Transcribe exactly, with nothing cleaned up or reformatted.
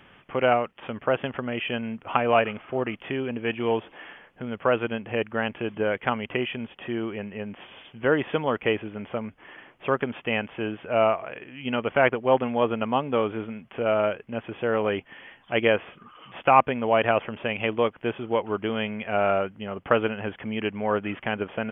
put out some press information highlighting forty-two individuals whom the President had granted uh, commutations to in, in very similar cases in some circumstances. Uh, you know, the fact that Weldon wasn't among those isn't uh, necessarily, I guess, stopping the White House from saying, hey, look, this is what we're doing. Uh, you know, the President has commuted more of these kinds of sentences